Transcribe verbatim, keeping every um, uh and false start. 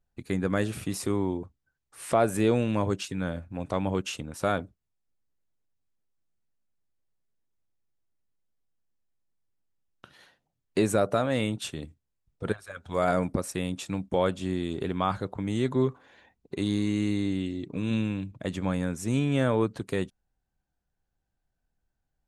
Fica ainda mais difícil fazer uma rotina, montar uma rotina, sabe? Exatamente. Por exemplo, ah, um paciente não pode, ele marca comigo e um é de manhãzinha, outro que é